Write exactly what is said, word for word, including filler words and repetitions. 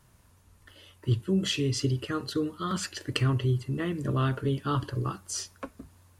The Wilshire City Council asked the county to name the library after Lutz.